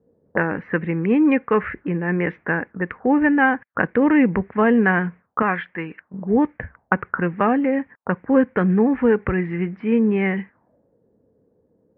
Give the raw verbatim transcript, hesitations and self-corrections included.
современников и на место Бетховена, которые буквально каждый год открывали какое-то новое произведение